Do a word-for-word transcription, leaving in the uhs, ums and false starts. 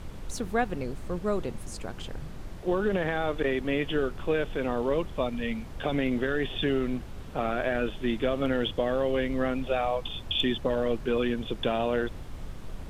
of revenue for road infrastructure. We're going to have a major cliff in our road funding coming very soon uh, as the governor's borrowing runs out. She's borrowed billions of dollars.